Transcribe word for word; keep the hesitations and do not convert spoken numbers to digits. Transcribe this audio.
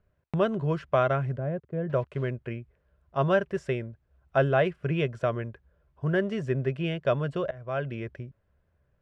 सुमन घोष पारां हिदायत कयल documentary Amartya Sen: a life re-examined हुननि जी ज़िंदगी ऐं कम जो अहवालु ॾिए थी।